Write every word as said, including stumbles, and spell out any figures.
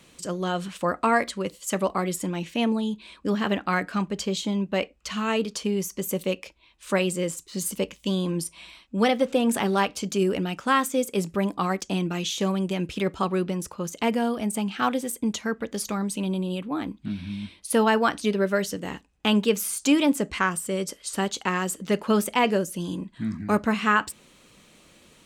a love for art with several artists in my family. We'll have an art competition, but tied to specific phrases, specific themes. One of the things I like to do in my classes is bring art in by showing them Peter Paul Rubens' Quos Ego and saying, how does this interpret the storm scene in Aeneid one? Mm-hmm. So I want to do the reverse of that and give students a passage such as the Quos Ego scene, mm-hmm. or perhaps